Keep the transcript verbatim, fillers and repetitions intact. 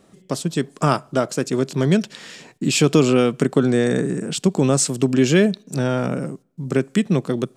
По сути, а, да, кстати, в этот момент еще тоже прикольная штука. У нас в дубляже э, Брэд Питт, ну, как бы